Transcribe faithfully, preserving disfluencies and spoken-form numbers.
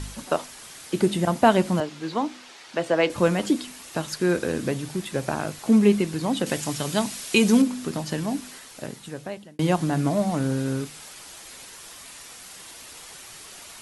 porte et que tu viens pas répondre à ce besoin, bah, ça va être problématique parce que euh, bah, du coup, tu vas pas combler tes besoins, tu vas pas te sentir bien et donc, potentiellement, euh, tu vas pas être la meilleure maman euh,